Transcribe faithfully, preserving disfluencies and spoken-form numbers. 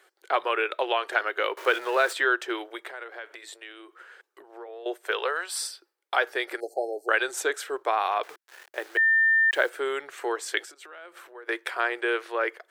outmoded a long time ago. But in the last year or two, we kind of have these new role fillers, I think, in the form of Ren and Six for Bob and Typhoon for Sphinx's Rev, where they kind of, like,